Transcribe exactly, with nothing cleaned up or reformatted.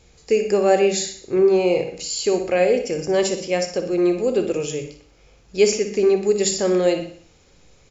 Ты говоришь мне все про этих, значит, я с тобой не буду дружить. Если ты не будешь со мной